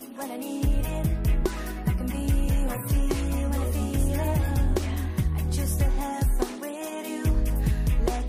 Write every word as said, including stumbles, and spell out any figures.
when I need it. I can be who I feel when I feel it. I choose to have fun with you. Let